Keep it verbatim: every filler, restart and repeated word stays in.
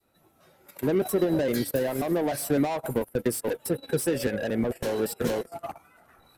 Limited in names, they are nonetheless remarkable for descriptive precision and emotional restraint.